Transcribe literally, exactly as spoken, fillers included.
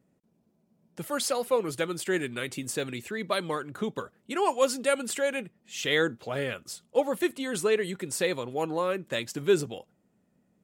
The first cell phone was demonstrated in nineteen seventy-three by Martin Cooper. You know what wasn't demonstrated? Shared plans. Over fifty years later, you can save on one line thanks to Visible.